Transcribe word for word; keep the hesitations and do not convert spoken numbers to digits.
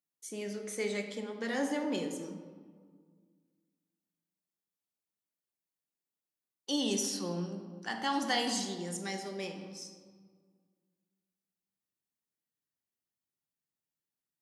Preciso que seja aqui no Brasil mesmo. Isso, até uns dez dias, mais ou menos.